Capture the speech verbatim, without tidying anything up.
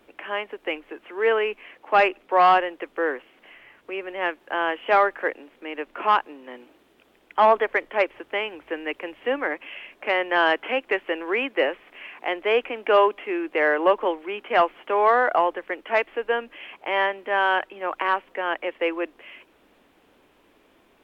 kinds of things. It's really quite broad and diverse. We even have uh, shower curtains made of cotton and all different types of things. And the consumer can uh, take this and read this, and they can go to their local retail store, all different types of them, and uh, you know, ask uh, if they would